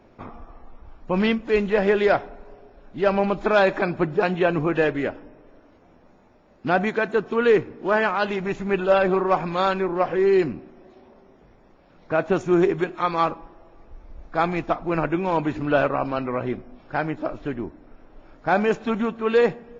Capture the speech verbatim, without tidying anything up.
pemimpin jahiliyah yang memeteraikan perjanjian Hudaybiyah. Nabi kata, tulis, wahai Ali, bismillahirrahmanirrahim. Kata Suhaib bin Amr, kami tak pernah dengar bismillahirrahmanirrahim. Kami tak setuju. Kami setuju tulis